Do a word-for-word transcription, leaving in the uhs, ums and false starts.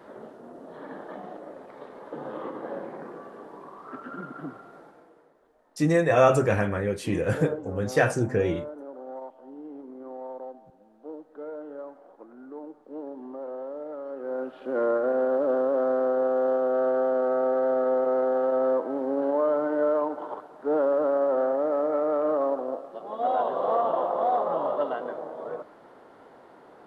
今天聊到这个还蛮有趣的，我们下次可以